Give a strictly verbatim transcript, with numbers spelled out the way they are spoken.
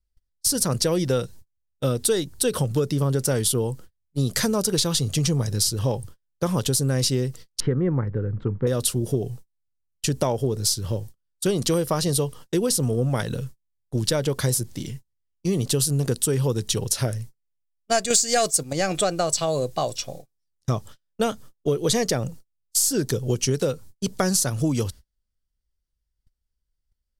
市场交易的呃最最恐怖的地方就在于说，你看到这个消息你进去买的时候，刚好就是那一些前面买的人准备要出货去到货的时候，所以你就会发现说，诶，为什么我买了股价就开始跌？因为你就是那个最后的韭菜。那就是要怎么样赚到超额报酬？好，那我我现在讲四个，我觉得一般散户有